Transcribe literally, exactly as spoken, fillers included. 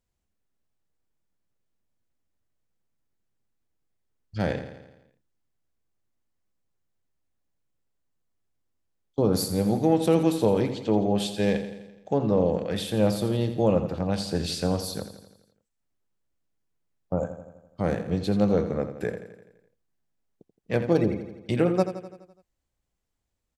はい。そうですね。僕もそれこそ意気投合して、今度一緒に遊びに行こうなんて話したりしてますよ。はい。はい。めっちゃ仲良くなって。やっぱりいろんな、